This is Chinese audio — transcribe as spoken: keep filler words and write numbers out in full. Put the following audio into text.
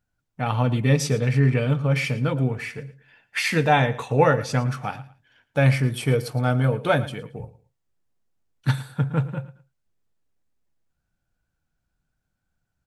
然后里边写的是人和神的故事，世代口耳相传，但是却从来没有断绝过。